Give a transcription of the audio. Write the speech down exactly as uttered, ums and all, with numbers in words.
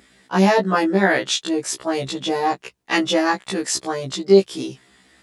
I had my marriage to explain to Jack, and Jack to explain to Dickie.